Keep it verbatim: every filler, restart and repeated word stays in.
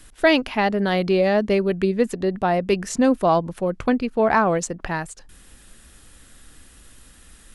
Frank had an idea they would be visited by a big snowfall before twenty-four hours had passed.